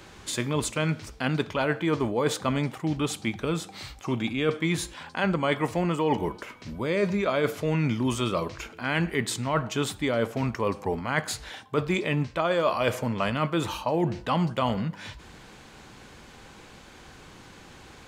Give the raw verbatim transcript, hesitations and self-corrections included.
Signal strength and the clarity of the voice coming through the speakers, through the earpiece and the microphone is all good. Where the iPhone loses out, and it's not just the iPhone twelve Pro Max, but the entire iPhone lineup, is how dumbed down